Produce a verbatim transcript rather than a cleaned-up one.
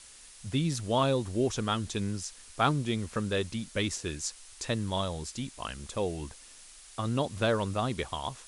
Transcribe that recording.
These wild water mountains, bounding from their deep bases, ten miles deep I am told, are not there on thy behalf,